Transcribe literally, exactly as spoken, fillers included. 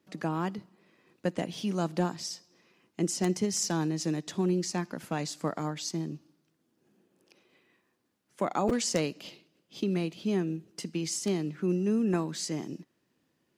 God, but that he loved us and sent his Son as an atoning sacrifice for our sin. For our sake, he made him to be sin who knew no sin,